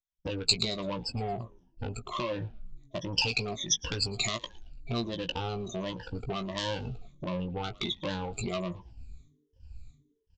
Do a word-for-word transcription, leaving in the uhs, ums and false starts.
They were together once more, and the crow, having taken off his prison cap, held it at arm's length with one hand, while he wiped his brow with the other.